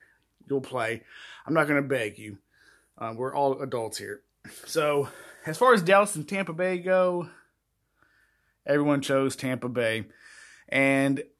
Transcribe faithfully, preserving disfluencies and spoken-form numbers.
you'll play. I'm not going to beg you. Um, we're all adults here. So, as far as Dallas and Tampa Bay go, everyone chose Tampa Bay. And